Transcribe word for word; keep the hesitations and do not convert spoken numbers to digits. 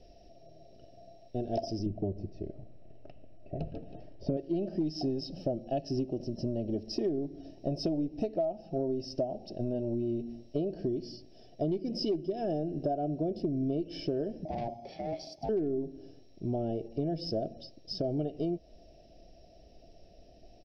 and x is equal to two. Okay? So it increases from x is equal to, to negative two, and so we pick off where we stopped, and then we increase. And you can see again that I'm going to make sure that I pass through my intercept. So I'm going to increase